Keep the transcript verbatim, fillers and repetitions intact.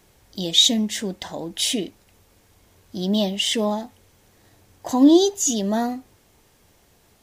也伸出头去，一面说：孔乙己吗？